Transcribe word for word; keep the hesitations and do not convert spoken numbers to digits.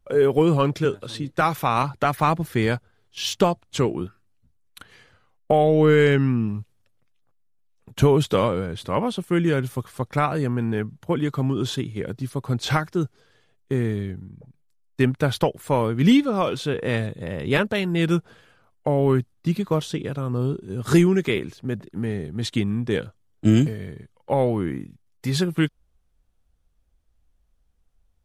øh, røde håndklæde og sige, der er fare, der er fare på færde. Stop toget. Og øh, toget stop, stopper selvfølgelig, og det får forklaret, jamen øh, prøv lige at komme ud og se her. Og de får kontaktet øh, dem, der står for vedligeholdelse af, af jernbanenettet, og øh, de kan godt se, at der er noget øh, rivende galt med, med, med skinnen der. Mm. Øh, og øh, det er selvfølgelig